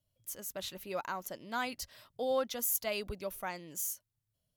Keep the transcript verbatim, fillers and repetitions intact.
especially if you're out at night, or just stay with your friends